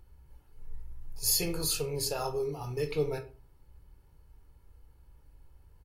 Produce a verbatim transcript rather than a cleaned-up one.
The singles from this album are "Megalomania",